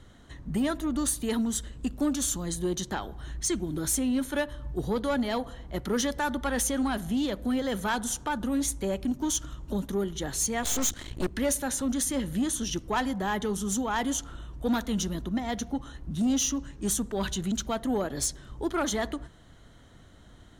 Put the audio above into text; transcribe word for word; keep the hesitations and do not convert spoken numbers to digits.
dentro dos termos e condições do edital. Segundo a CEINFRA, o Rodoanel é projetado para ser uma via com elevados padrões técnicos, controle de acessos e prestação de serviços de qualidade aos usuários, como atendimento médico, guincho e suporte vinte e quatro horas. O projeto